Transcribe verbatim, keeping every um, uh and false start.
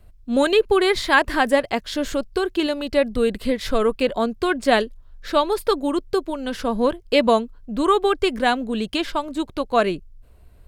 মণিপুরের সাত হাজার একশো সত্তর কিলোমিটার দৈর্ঘ্যের সড়কের অন্তর্জাল সমস্ত গুরুত্বপূর্ণ শহর এবং দূরবর্তী গ্রামগুলিকে সংযুক্ত করে।